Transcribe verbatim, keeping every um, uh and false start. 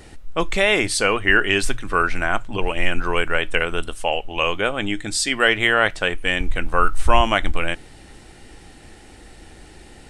Okay, so here is the Conversion app, little Android right there, the default logo, and you can see right here I type in convert from, I can put in